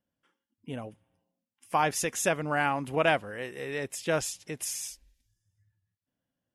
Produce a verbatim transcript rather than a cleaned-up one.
you know, five, six, seven rounds, whatever. It, it, it's just, it's,